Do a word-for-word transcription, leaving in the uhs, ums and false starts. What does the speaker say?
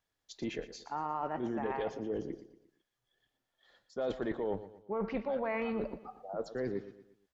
It's t-shirts. Oh, that's it was ridiculous in Jersey. So that was pretty cool. Were people wearing... Yeah, that's crazy.